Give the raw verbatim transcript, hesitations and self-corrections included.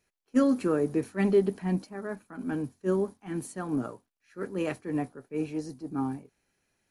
Killjoy befriended Pantera frontman Phil Anselmo shortly after Necrophasia's demise.